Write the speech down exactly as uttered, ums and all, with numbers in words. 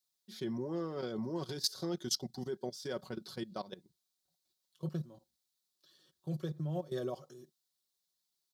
est moins, moins restreint que ce qu'on pouvait penser après le trade d'Harden. Complètement. Complètement. Et alors,